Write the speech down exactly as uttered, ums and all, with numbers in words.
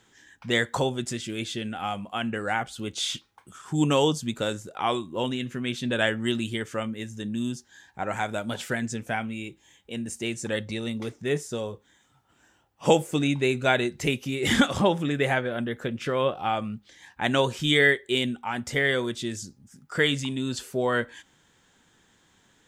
their COVID situation um, under wraps, which who knows, because I'll, only information that I really hear from is the news. I don't have that much friends and family in the States that are dealing with this. So hopefully they got it, take it. Hopefully they have it under control. Um, I know here in Ontario, which is crazy news for